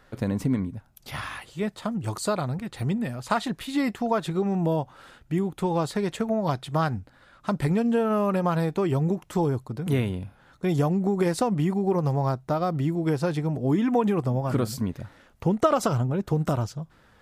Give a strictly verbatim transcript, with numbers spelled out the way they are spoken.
되는 셈입니다. 야, 이게 참 역사라는 게 재밌네요. 사실 피지에이 투어가 지금은 뭐 미국 투어가 세계 최고인 것 같지만 한 백 년 전에만 해도 영국 투어였거든요. 예, 예. 그 영국에서 미국으로 넘어갔다가 미국에서 지금 오일머니로 넘어가는 거예요. 그렇습니다. 돈 따라서 가는 거예요. 돈 따라서.